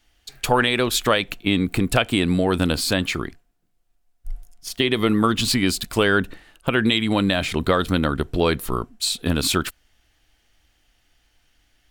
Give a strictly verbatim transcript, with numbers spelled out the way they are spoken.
tornado strike in Kentucky in more than a century. State of emergency is declared. one hundred eighty-one National Guardsmen are deployed for in a search.